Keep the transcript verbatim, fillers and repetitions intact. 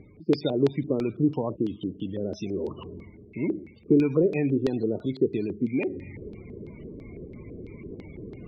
C'est ça l'occupant le plus fort qui, qui, qui déracine l'autre. Hmm? Que le vrai indigène de l'Afrique, c'était le pygmée.